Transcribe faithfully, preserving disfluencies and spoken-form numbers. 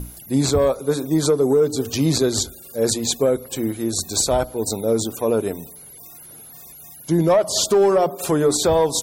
These are this, these are the words of Jesus as he spoke to his disciples and those who followed him. Do not store up for yourselves